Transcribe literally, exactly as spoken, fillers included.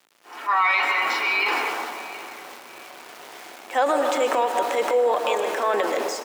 Fries and cheese. Tell them to take off the pickle and the condiments.